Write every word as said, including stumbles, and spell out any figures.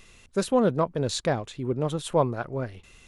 If this one had not been a scout, he would not have swum that way.